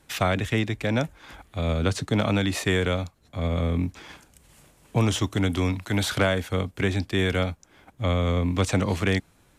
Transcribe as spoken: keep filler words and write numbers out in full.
vaardigheden kennen. Uh, dat ze kunnen analyseren, um, onderzoek kunnen doen, kunnen schrijven, presenteren. Uh, wat zijn de overeenkomsten